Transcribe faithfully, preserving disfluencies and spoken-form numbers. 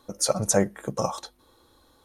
zur Anzeige gebracht.